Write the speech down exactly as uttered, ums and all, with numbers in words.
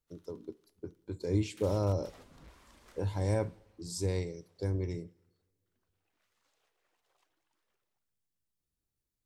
انت بت بت بتعيش بقى الحياة ازاي؟ يعني بتعمل ايه؟